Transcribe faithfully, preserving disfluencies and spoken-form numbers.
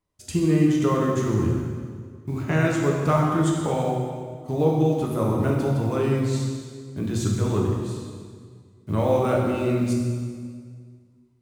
teenage daughter Julia, who has what doctors call global developmental delays and disabilities. And all that means